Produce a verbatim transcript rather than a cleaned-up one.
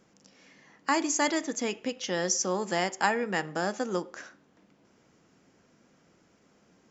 I decided to take pictures so that I remember the look.